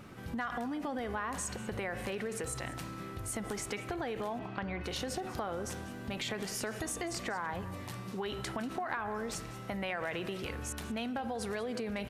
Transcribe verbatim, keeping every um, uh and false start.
Not only will they last, but they are fade resistant. Simply stick the label on your dishes or clothes, make sure the surface is dry, wait twenty-four hours, and they are ready to use. Name bubbles really do make